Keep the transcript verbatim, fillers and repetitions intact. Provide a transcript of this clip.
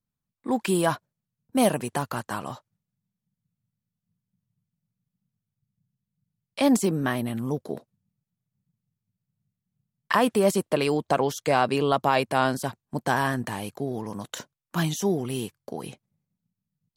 Lukija Mervi Takatalo. Ensimmäinen luku. Äiti esitteli uutta ruskeaa villapaitaansa, mutta ääntä ei kuulunut, vain suu liikkui.